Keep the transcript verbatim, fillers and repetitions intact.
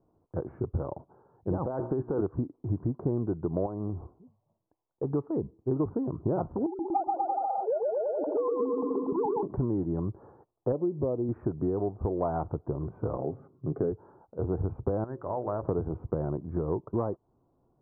at Chappelle. In yeah. fact, they said if he if he came to Des Moines, they'd go see him. They'd go see him. Yeah, absolutely. Comedian, everybody should be able to laugh at themselves. Okay, as a Hispanic, I'll laugh at a Hispanic joke. Right.